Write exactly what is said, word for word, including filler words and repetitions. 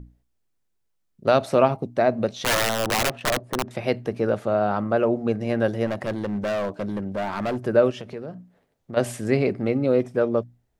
لا بصراحة كنت قاعد بتشاء، ما بعرفش اقعد ثابت في حتة كده، فعمال اقوم من هنا لهنا اكلم ده واكلم ده، عملت دوشة كده. بس زهقت مني وقلت يلا.